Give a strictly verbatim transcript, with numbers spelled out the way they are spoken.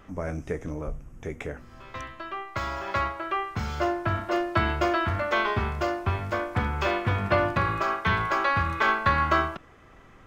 by and taking a look. Take care.